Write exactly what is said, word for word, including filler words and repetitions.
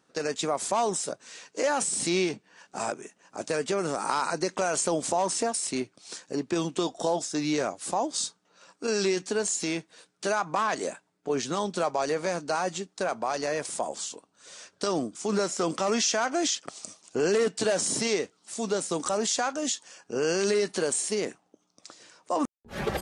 alternativa falsa é a C. A, a, alternativa, a, a declaração falsa é a C. Ele perguntou qual seria falso? Letra C. Trabalha, pois não trabalha é verdade, trabalha é falso. Então, Fundação Carlos Chagas, letra C. Fundação Carlos Chagas, letra C.